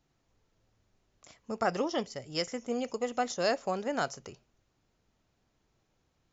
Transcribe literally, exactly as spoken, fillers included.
мы подружимся если ты мне купишь большой айфон двенадцатый